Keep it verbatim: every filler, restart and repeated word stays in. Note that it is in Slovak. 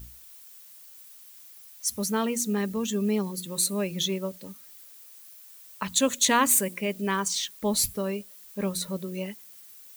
Spoznali sme Božiu milosť vo svojich životoch. A čo v čase, keď náš postoj rozhoduje?